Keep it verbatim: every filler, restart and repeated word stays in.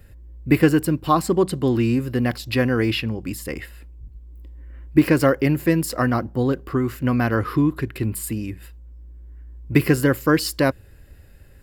Because it's impossible to believe the next generation will be safe. Because our infants are not bulletproof no matter who could conceive. Because their first step